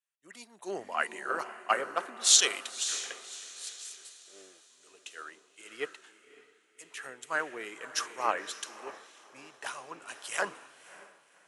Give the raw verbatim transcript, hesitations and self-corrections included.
You needn't go, my dear. I have nothing to say to Mister Pence. Oh, military idiot. And turns my way and tries to look me down again.